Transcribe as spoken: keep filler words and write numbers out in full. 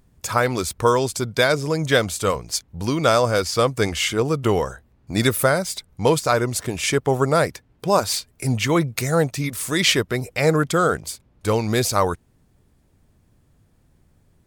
Timeless pearls to dazzling gemstones, Blue Nile has something she'll adore. Need it fast? Most items can ship overnight. Plus, enjoy guaranteed free shipping and returns. Don't miss our